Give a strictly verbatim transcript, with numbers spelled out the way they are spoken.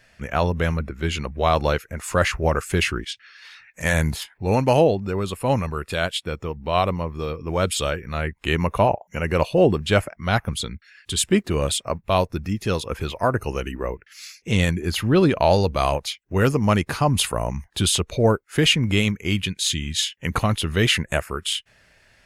the Alabama Division of Wildlife and Freshwater Fisheries. And lo and behold, there was a phone number attached at the bottom of the, the website, and I gave him a call. And I got a hold of Jeff Mackinson to speak to us about the details of his article that he wrote. And it's really all about where the money comes from to support fish and game agencies and conservation efforts